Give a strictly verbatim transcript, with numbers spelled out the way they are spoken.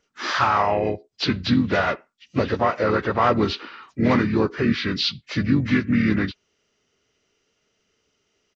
how to do that. Like if I like if I was one of your patients, could you give me an example?